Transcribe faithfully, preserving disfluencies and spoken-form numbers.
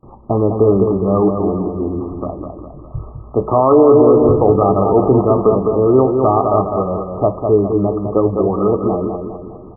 and that there is no end in sight. Sicario Joseph Soldado opens up with an aerial shot of the Texas-Mexico border at night,